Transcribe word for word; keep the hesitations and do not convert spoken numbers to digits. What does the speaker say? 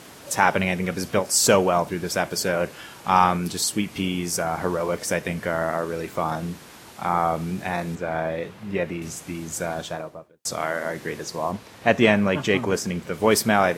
it's happening. I think it was built so well through this episode. Um, just Sweet Pea's uh, heroics, I think, are, are really fun. Um, and uh, yeah, these these uh, shadow puppets are, are great as well. At the end, like Jake listening to the voicemail, I